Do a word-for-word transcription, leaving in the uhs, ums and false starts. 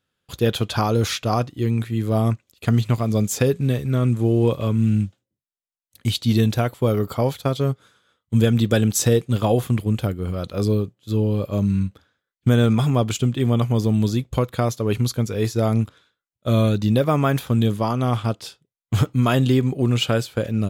auch der totale Start irgendwie war. Ich kann mich noch an so ein Zelten erinnern, wo ähm, ich die den Tag vorher gekauft hatte und wir haben die bei dem Zelten rauf und runter gehört. Also so, ähm, ich meine, machen wir bestimmt irgendwann nochmal so einen Musikpodcast, aber ich muss ganz ehrlich sagen, äh, die Nevermind von Nirvana hat mein Leben ohne Scheiß verändert.